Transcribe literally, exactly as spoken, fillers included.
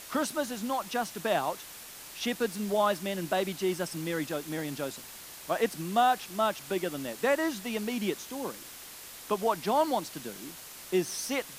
Christmas is not just about shepherds and wise men and baby Jesus and Mary, jo- Mary and Joseph. Right? It's much, much bigger than that. That is the immediate story. But what John wants to do is set